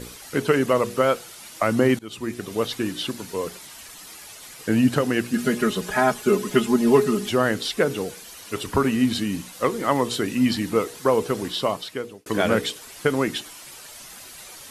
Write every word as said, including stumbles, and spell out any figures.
Let me tell you about a bet I made this week at the Westgate Superbook. And you tell me if you think there's a path to it, because when you look at the Giants' schedule, it's a pretty easy, I don't want to say easy, but relatively soft schedule for Got the it. next ten weeks.